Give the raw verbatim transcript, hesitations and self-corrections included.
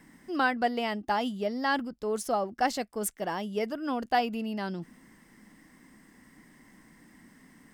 ಏನ್ ಮಾಡ್ಬಲ್ಲೆ ಅಂತ ಎಲ್ಲಾರ್ಗೂ ತೋರ್ಸೋ ಅವ್ಕಾಶಕ್ಕೋಸ್ಕರ ಎದುರ್ನೋಡ್ತಾ ಇದೀನಿ ನಾನು.